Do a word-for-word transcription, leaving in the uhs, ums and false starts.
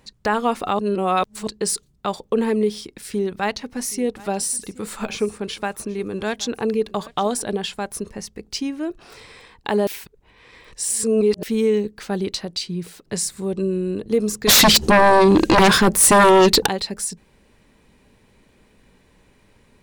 Darauf auch nur ist auch unheimlich viel weiter passiert, was die Beforschung von schwarzem Leben in Deutschland angeht, auch aus einer schwarzen Perspektive. Allerdings viel qualitativ. Es wurden Lebensgeschichten nacherzählt, Alltagssituationen.